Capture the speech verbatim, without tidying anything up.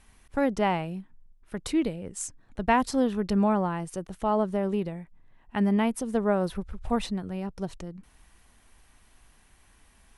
For a day, for two days, the bachelors were demoralized at the fall of their leader, and the Knights of the Rose were proportionately uplifted.